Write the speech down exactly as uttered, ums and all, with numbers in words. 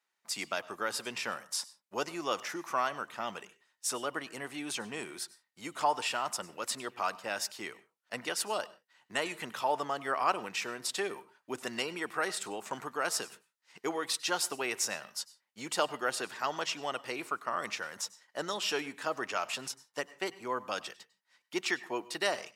To you by Progressive Insurance. Whether you love true crime or comedy, celebrity interviews or news, you call the shots on what's in your podcast queue. And guess what? Now you can call them on your auto insurance too with the Name Your Price tool from Progressive. It works just the way it sounds. You tell Progressive how much you want to pay for car insurance, and they'll show you coverage options that fit your budget. Get your quote today